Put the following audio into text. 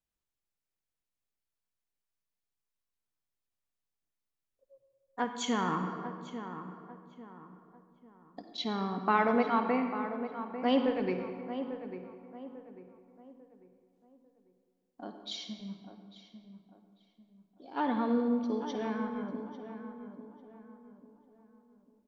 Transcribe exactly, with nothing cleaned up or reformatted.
अच्छा। अच्छा। अच्छा। अच्छा। अच्छा, पहाड़ों में कहाँ अच्छा, पे? पहाड़ों में कहाँ पे? कहीं पे भी? कहीं पे भी? कहीं पे भी? कहीं पे भी? कहीं पे भी? अच्छा। अच्छा। अच्छा। यार हम सोच यार रहे हम हैं। सोच रहे हैं।